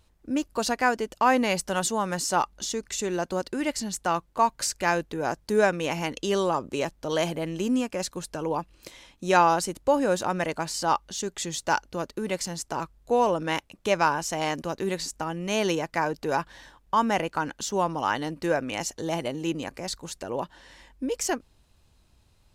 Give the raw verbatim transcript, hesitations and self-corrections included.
Mikko, sä käytit aineistona Suomessa syksyllä tuhatyhdeksänsataakaksi käytyä Työmiehen illanviettolehden linjakeskustelua ja sitten Pohjois-Amerikassa syksystä tuhatyhdeksänsataakolme kevääseen tuhatyhdeksänsataaneljä käytyä Amerikan suomalainen työmies-lehden linjakeskustelua. Miksi sä